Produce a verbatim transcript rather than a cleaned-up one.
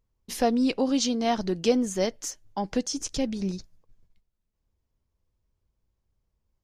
Une famille originaire de Genzet, en Petite Kabylie.